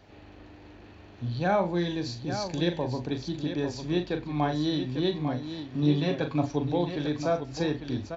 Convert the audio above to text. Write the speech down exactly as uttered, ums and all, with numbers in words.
Я вылез из склепа, вопреки тебе светят моей ведьмой, не лепят на футболке лица цепи.